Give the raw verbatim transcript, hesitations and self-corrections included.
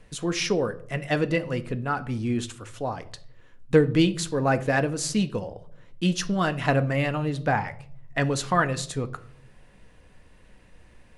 were short and evidently could not be used for flight. Their beaks were like that of a seagull. Each one had a man on his back and was harnessed to a